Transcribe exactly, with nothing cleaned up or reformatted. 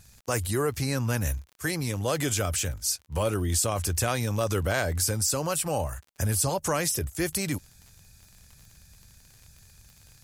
like European linen, premium luggage options, buttery soft Italian leather bags, and so much more. And it's all priced at fifty to